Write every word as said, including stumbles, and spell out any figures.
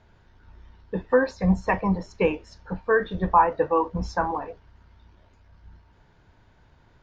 The First and Second Estates preferred to divide the vote in some way.